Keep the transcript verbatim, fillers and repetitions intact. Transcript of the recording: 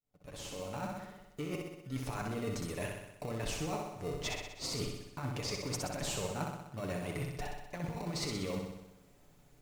persona e di fargliele dire con la sua voce, sì, anche se questa persona non le ha mai dette. È un po' come se io